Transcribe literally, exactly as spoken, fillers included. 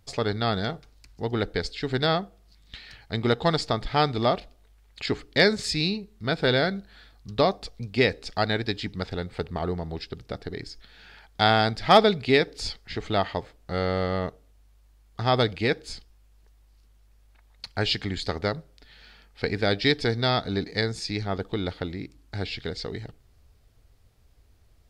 اوصل هنا واقول له بيست. شوف هنا نقول له كونستانت هاندلر. شوف ان سي مثلا دوت جيت، انا اريد اجيب مثلا فد معلومه موجوده بالداتابيز، and هذا الجيت شوف لاحظ آه هذا الجيت هالشكل يستخدم. فاذا جيت هنا للان سي هذا كله خليه هالشكل اسويها.